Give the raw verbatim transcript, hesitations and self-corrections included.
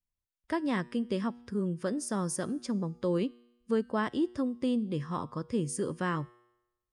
Các nhà kinh tế học thường vẫn dò dẫm trong bóng tối, với quá ít thông tin để họ có thể dựa vào.